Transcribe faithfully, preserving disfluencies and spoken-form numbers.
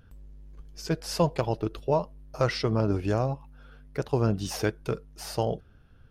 sept cent quarante-trois A chemin de Viard, quatre-vingt-dix-sept, cent